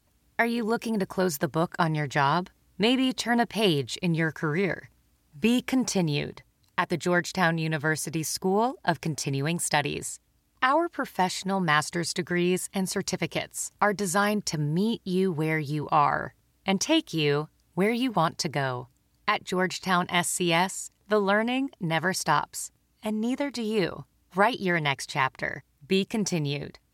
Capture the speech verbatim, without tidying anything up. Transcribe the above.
Are you looking to close the book on your job? Maybe turn a page in your career? Be continued at the Georgetown University School of Continuing Studies. Our professional master's degrees and certificates are designed to meet you where you are and take you where you want to go. At Georgetown S C S, the learning never stops, and neither do you. Write your next chapter. Be continued